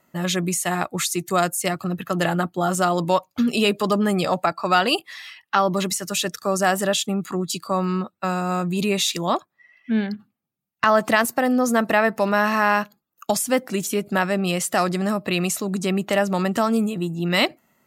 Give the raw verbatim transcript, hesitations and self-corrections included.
že by sa už situácia ako napríklad Rana Plaza alebo jej podobné neopakovali, alebo že by sa to všetko zázračným prútikom uh, vyriešilo. Hmm. Ale transparentnosť nám práve pomáha osvetliť tie tmavé miesta odevného priemyslu, kde my teraz momentálne nevidíme.